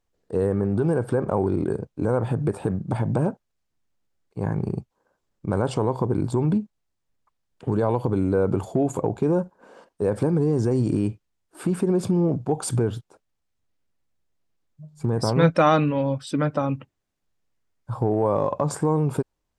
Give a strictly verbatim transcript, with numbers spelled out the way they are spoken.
آه، من ضمن الافلام او ال- اللي انا بحب تحب بحبها يعني، ملهاش علاقه بالزومبي وليها علاقه بال- بالخوف او كده. الافلام اللي هي زي ايه، في فيلم اسمه بوكس بيرد، سمعت عنه؟ سمعت عنه، سمعت عنه. هو اصلا